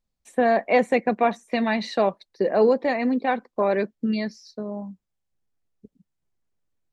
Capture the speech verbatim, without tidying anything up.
Essa, essa é capaz de ser mais soft. A outra é muito hardcore. Eu conheço.